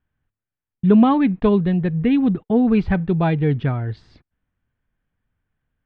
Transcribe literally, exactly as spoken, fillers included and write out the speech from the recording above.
Lumawig told them that they would always have to buy their jars.